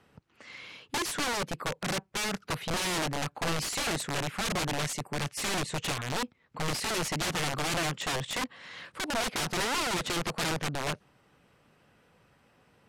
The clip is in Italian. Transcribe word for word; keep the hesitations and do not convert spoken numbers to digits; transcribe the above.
Il suo mitico rapporto finale della Commissione sulla riforma delle assicurazioni sociali, commissione insediata dal governo Churchill, fu pubblicato nel millenovecentoquarantadue.